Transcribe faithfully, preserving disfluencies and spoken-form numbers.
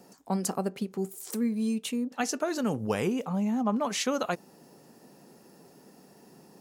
onto other people through YouTube? I suppose in a way I am. I'm not sure that I...